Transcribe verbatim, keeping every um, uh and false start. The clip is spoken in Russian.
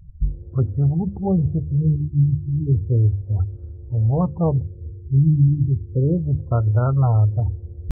Почему пончик не вешается? Вот он и видит стрелок, когда надо.